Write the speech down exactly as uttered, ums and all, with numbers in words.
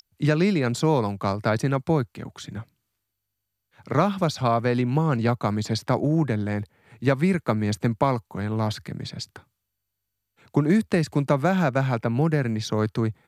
ja Lilian soolon kaltaisina poikkeuksina. Rahvas haaveili maan jakamisesta uudelleen ja virkamiesten palkkojen laskemisesta. Kun yhteiskunta vähä vähältä modernisoitui